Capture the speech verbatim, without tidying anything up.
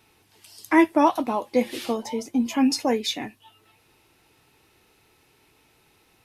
I thought about difficulties in translation.